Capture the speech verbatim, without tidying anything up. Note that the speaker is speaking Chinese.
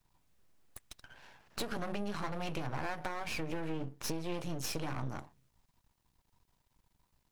就可能比你好那么一点吧，但当时就是结局也挺凄凉的。